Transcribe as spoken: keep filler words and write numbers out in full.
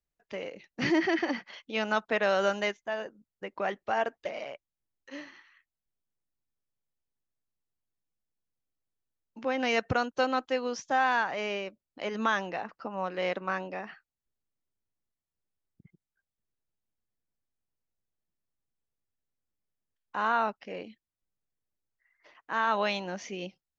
Te- Y uno, pero ¿dónde está? ¿De cuál parte? Bueno, y de pronto no te gusta eh, el manga, como leer manga. Ah, ok. Ah, bueno, sí.